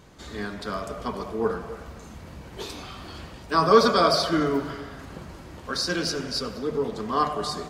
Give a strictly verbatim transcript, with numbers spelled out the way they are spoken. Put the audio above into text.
and uh, the public order. Now, those of us who are citizens of liberal democracy